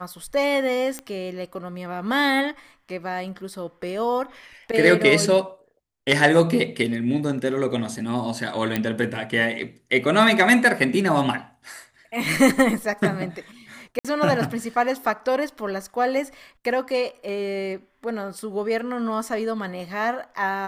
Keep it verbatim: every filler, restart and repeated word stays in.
más ustedes, que la economía va mal, que va incluso peor, Creo que pero eso es algo que, que en el mundo entero lo conoce, ¿no? O sea, o lo interpreta, que eh, económicamente Argentina va mal. exactamente, que es uno de los principales factores por las cuales creo que, eh, bueno, su gobierno no ha sabido manejar a